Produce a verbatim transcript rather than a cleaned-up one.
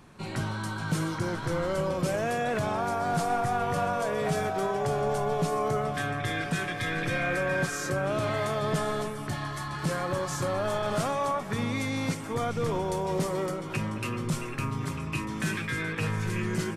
the girl that I adore. Yellow sun, yellow sun of Ecuador.